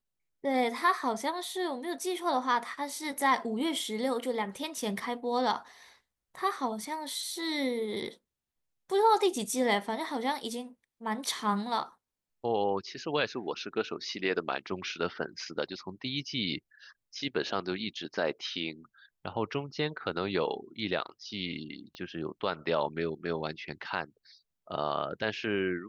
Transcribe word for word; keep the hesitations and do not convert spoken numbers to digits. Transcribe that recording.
对，它好像是我没有记错的话，它是在五月十六，就两天前开播了。它好像是不知道第几季嘞，反正好像已经蛮长了。哦，其实我也是《我是歌手》系列的蛮忠实的粉丝的，就从第一季基本上都一直在听，然后中间可能有一两季就是有断掉，没有没有完全看。呃，但是如